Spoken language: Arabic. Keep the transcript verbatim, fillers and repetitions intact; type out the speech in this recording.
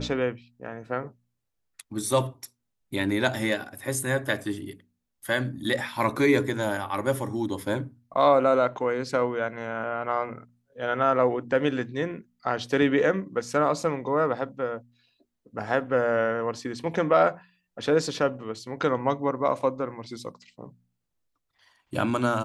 شبابي يعني، فاهم. بالظبط. يعني لا، هي تحس ان هي بتاعت، فاهم، لا حركيه كده، عربيه فرهوده، فاهم. اه لا لا كويسة أوي يعني. أنا يعني أنا لو قدامي الاتنين هشتري بي إم، بس أنا أصلا من جوايا بحب بحب آه، مرسيدس. ممكن بقى عشان لسه شاب، بس ممكن لما أكبر بقى أفضل مرسيدس أكتر، فاهم. يا عم انا